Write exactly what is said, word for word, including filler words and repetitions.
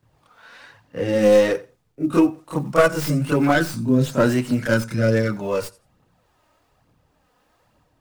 É, o que eu, o prato assim, que eu mais gosto de fazer aqui em casa, que a galera gosta,